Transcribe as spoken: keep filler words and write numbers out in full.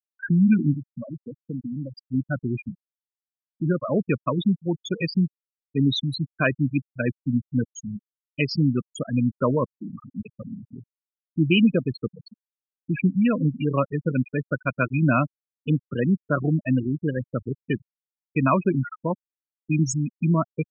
viel und ich weiß jetzt von dem, was Rita durchmacht. Sie hört auf, ihr Pausenbrot zu essen. Wenn es Süßigkeiten gibt, greift sie nicht mehr zu. Essen wird zu einem Dauerthema in der Familie. Je weniger, desto besser. Zwischen ihr und ihrer älteren Schwester Katharina entbrennt darum ein regelrechter Wettbewerb. Genauso im Sport, den sie immer echt